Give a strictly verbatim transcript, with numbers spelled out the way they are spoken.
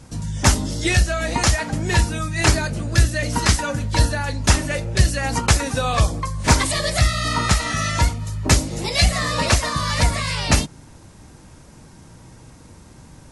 Kids are here, got the mizzle, is got the whiz, they sit so the kids out and quiz, they fizz ass and fizz off. I said what's up? And this all, this all, this ain't.